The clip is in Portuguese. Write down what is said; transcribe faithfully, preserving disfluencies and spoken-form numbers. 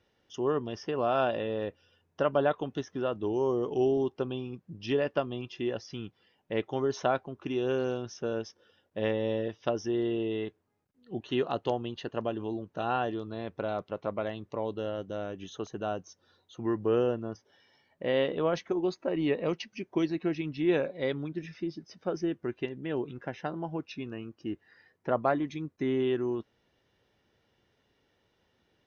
professor, mas sei lá, é, trabalhar como pesquisador ou também diretamente assim, é, conversar com crianças, é, fazer o que atualmente é trabalho voluntário, né, para para trabalhar em prol da, da- de sociedades suburbanas. É, eu acho que eu gostaria. É o tipo de coisa que hoje em dia é muito difícil de se fazer, porque, meu, encaixar numa rotina em que trabalho o dia inteiro,